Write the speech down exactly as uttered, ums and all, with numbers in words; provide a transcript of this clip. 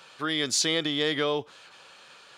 in San Diego.